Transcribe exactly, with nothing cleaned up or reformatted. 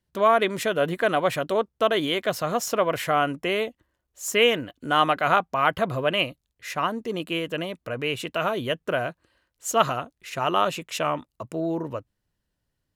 चत्वारिंशदधिकनवशतोत्तरएकसहस्रवर्षान्ते सेन् नामकः पाठभवने शान्तिनिकेतने प्रवेशितः यत्र सः शालाशिक्षाम् अपूर्वत्